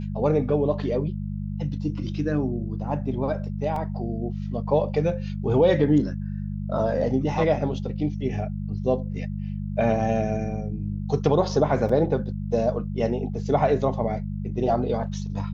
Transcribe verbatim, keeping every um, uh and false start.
اولا الجو نقي قوي، تحب تجري كده وتعدي الوقت بتاعك وفي نقاء كده، وهوايه جميله. آه يعني دي حاجه احنا مشتركين فيها بالظبط يعني. آه كنت بروح سباحه زمان. انت بت... يعني انت السباحه ايه ظروفها معاك؟ الدنيا عامله ايه معاك في السباحه؟